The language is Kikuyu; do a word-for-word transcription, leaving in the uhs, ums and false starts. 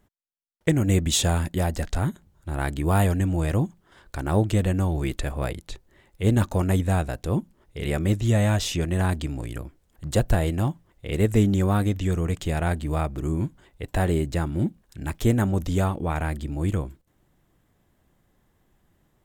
Ĩno nĩ mbica ya njata na rangi wayo nĩ mwerũ kana ũngĩenda no ũwĩte white. Ĩna kona ithathatũ ĩrĩa mĩthia yacio nĩ rangi mũirũ. Njata ĩno ĩrĩ thĩinĩ wa gĩthiũrũrĩ kĩa rangi wa blue ĩtarĩ njamu na kĩna mũthia wa rangi mũirũ.